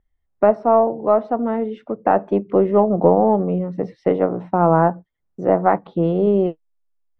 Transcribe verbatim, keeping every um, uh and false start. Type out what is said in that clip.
O pessoal gosta mais de escutar tipo João Gomes, não sei se você já ouviu falar, Zé Vaqueiro.